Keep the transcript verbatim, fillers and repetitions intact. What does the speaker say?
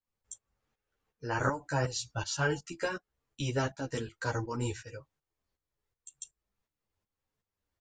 La roca es basáltica y data del Carbonífero.